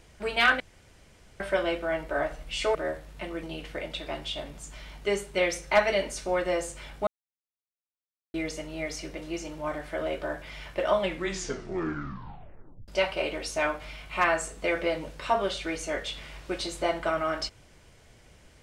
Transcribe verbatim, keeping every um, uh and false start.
We now know for labor and birth, shorter and would need for interventions. This, there's evidence for this years and years who've been using water for labor, but only recently, decade or so, has there been published research which has then gone on to